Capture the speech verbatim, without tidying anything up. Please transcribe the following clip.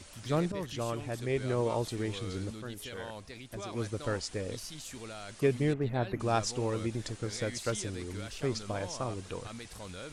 Jean Valjean had made no alterations in the furniture, as it was the first day. He had merely had the glass door leading to Cosette's dressing room replaced by a solid door.